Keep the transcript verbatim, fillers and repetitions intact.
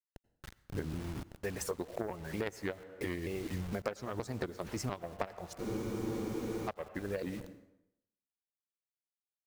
del, del status quo en la iglesia, eh, y me parece una cosa interesantísima como para construir a partir de ahí